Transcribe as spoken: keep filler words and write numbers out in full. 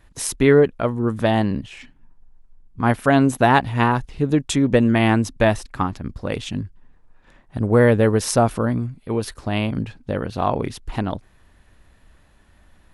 the spirit of revenge. My friends, that hath hitherto been man's best contemplation. And where there was suffering, it was claimed there was always penalty.